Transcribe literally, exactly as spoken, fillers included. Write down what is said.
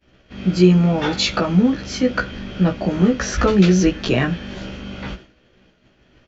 Дюймовочка мультик на кумыкском языке.